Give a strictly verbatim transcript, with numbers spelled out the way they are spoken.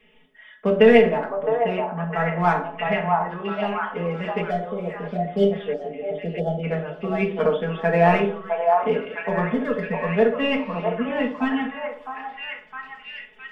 Pontevedra, Ponte number one. Heroínas, eh, neste caso, que son censo, de dezasete bandeiras de Asturias para os seus areais, eh, o Concello que se converte no Concello de España